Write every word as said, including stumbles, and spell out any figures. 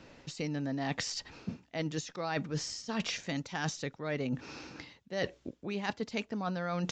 scene than the next, and described with such fantastic writing that we have to take them on their own